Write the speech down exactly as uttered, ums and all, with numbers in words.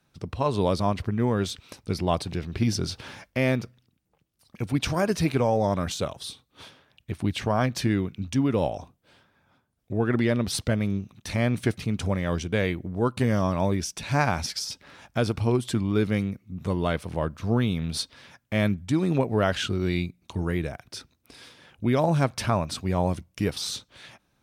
the puzzle. As entrepreneurs, there's lots of different pieces. And if we try to take it all on ourselves, if we try to do it all, we're going to be end up spending ten, fifteen, twenty hours a day working on all these tasks as opposed to living the life of our dreams and doing what we're actually great at. We all have talents. We all have gifts.